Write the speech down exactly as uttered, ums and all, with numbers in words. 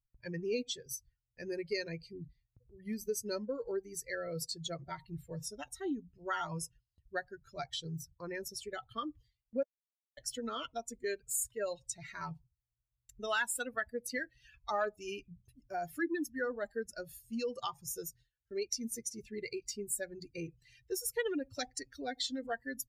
I'm in the H's. And then again, I can use this number or these arrows to jump back and forth. So that's how you browse record collections on Ancestry dot com. Whether it's or not, that's a good skill to have. The last set of records here are the uh, Freedmen's Bureau records of field offices from eighteen sixty-three to eighteen seventy-eight. This is kind of an eclectic collection of records,